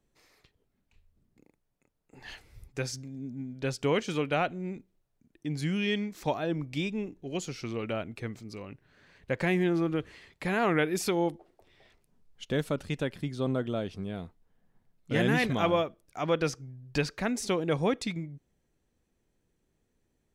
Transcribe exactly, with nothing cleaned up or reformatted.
dass, dass deutsche Soldaten in Syrien vor allem gegen russische Soldaten kämpfen sollen. Da kann ich mir so, keine Ahnung, das ist so... Stellvertreterkrieg sondergleichen, ja. Oder ja, nein, aber, aber das, das kann es doch in der heutigen